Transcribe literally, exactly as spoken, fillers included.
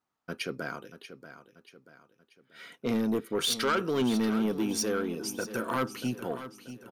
much about it, much about it, much about it, much about it. And if we're struggling in any of these areas, that there are people